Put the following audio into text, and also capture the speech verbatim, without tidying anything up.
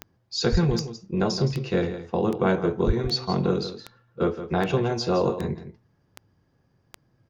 Second was Nelson Piquet, followed by the Williams-Hondas of Nigel Mansell and